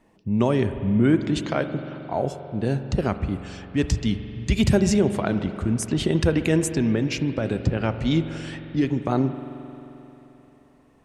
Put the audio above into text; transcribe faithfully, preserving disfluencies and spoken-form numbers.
neue Möglichkeiten auch in der Therapie. Wird die Digitalisierung, vor allem die künstliche Intelligenz, den Menschen bei der Therapie irgendwann